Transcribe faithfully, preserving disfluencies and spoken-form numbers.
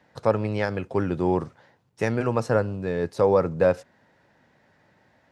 تختار مين يعمل كل دور، تعمله مثلا تصور ده